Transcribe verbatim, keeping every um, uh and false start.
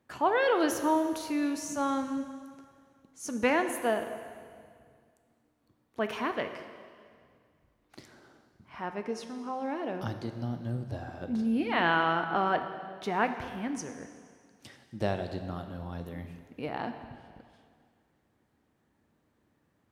Colorado is home to some some bands that like Havoc. Havoc is from Colorado. I did not know that. Yeah, uh, Jag Panzer. That I did not know either. Yeah.